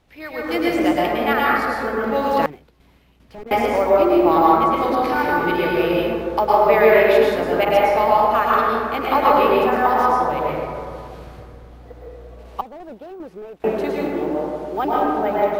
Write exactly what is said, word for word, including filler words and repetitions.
appear within the set and not superimposed on it. Tennis or ping pong is the most common video game, although variations of basketball, hockey, and other games are also played. Although the game was made for two people, one can play